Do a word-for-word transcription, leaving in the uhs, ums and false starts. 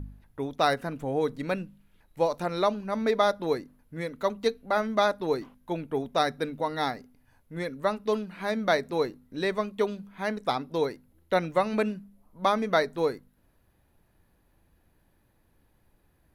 trú tại thành phố Hồ Chí Minh, Võ Thành Long năm mươi ba tuổi, Nguyễn Công Chức ba mươi ba tuổi, cùng trú tại tỉnh Quảng Ngãi, Nguyễn Văn Tuân hai mươi bảy tuổi, Lê Văn Trung hai mươi tám tuổi, Trần Văn Minh ba mươi bảy tuổi,